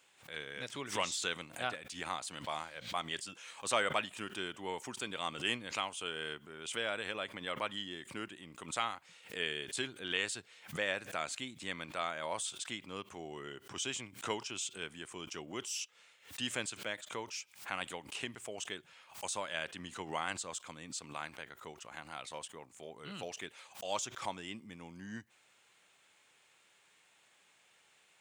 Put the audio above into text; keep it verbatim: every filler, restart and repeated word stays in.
øh, front seven, at, ja. at de har simpelthen bare, bare mere tid. Og så har jeg bare lige knyttet, du har fuldstændig rammet ind, Claus, øh, svær er det heller ikke, men jeg vil bare lige knytte en kommentar øh, til Lasse. Hvad er det, der er sket? Jamen, der er også sket noget på øh, position coaches. Vi har fået Joe Woods, defensive backs coach. Han har gjort en kæmpe forskel. Og så er DeMeco Ryans også kommet ind som linebacker coach, og han har altså også gjort en for, øh, mm. forskel. Også kommet ind med nogle nye